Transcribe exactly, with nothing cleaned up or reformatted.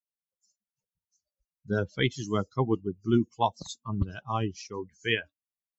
Their faces were covered with blue cloths and their eyes showed fear.